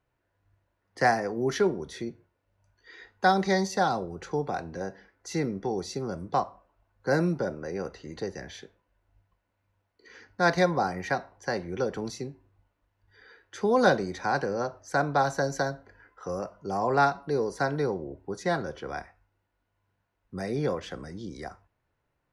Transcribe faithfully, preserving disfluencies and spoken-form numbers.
在五十五区，当天下午出版的《进步新闻报》根本没有提这件事。那天晚上在娱乐中心，除了理查德三八三三和劳拉六三六五不见了之外，没有什么异样。